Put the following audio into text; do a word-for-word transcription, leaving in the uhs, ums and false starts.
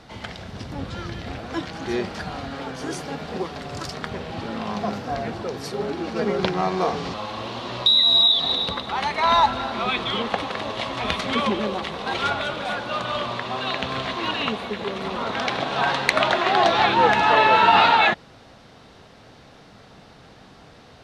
ايه الله